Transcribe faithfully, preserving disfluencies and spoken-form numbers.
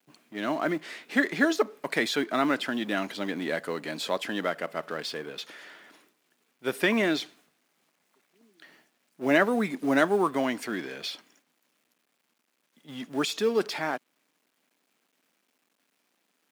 You know, I mean, here, here's the, okay, so, and I'm going to turn you down because I'm getting the echo again, so I'll turn you back up after I say this. The thing is, whenever, we, whenever we're going through this, we're still attached